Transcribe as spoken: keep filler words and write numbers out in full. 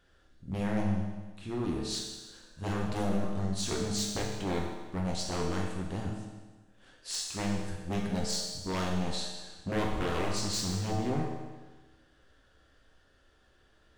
Marion, curious, thou dim, uncertain spectre, bringest thou life or death? Strength, weakness, blindness, more paralysis and heavier?